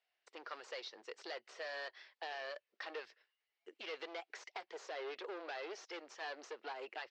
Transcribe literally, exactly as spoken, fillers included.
in conversations. It's led to uh, kind of, you know, the next episode almost, in terms of like, I